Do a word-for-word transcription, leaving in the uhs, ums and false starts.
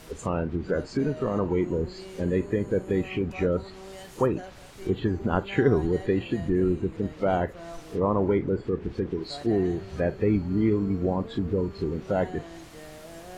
times is that students are on a wait list and they think that they should just wait, which is not true. What they should do is, if in fact they're on a wait list for a particular school that they really want to go to. In fact, if